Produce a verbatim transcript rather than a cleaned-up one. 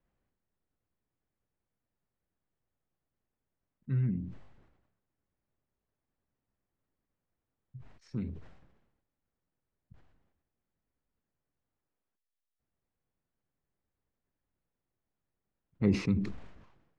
Hum, sim. Aí sim.